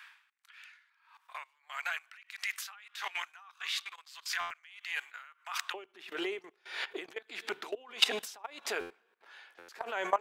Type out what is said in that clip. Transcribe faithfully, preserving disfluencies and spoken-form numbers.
Ähm, ein Blick in die Zeitungen und Nachrichten und sozialen Medien äh, macht deutlich, wir leben in wirklich bedrohlichen Zeiten. Das kann einem